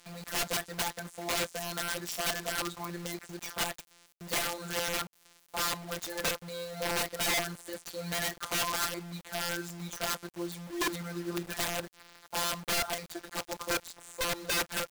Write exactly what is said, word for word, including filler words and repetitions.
We contacted back and forth, and I decided that I was going to make the trek down there, um, which ended up being more like an hour and fifteen minute car ride because the traffic was really, really, really bad. Um, but I took a couple clips from their